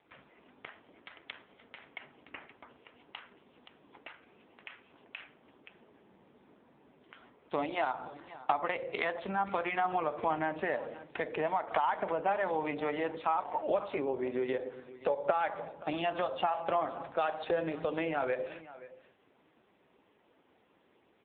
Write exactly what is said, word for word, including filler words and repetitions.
તો અહીંયા આપણે એચ ના પરિણામો લખવાના છે કે એમાં કાટ વધારે હોવી જોઈએ, છાપ ઓછી હોવી જોઈએ. તો કાટ અહીંયા જો છાપ ત્રણ, કાટ છે નહીં તો નહીં આવે.